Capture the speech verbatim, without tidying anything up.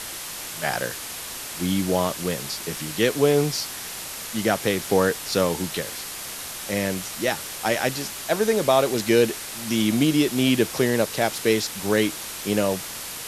matter. We want wins. If you get wins, you got paid for it, so who cares? And yeah, I, I just, everything about it was good. The immediate need of clearing up cap space, great. You know,